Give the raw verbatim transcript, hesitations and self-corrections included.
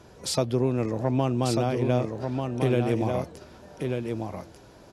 صدرون الرمان مالنا إلى إلى الإمارات إلى الإمارات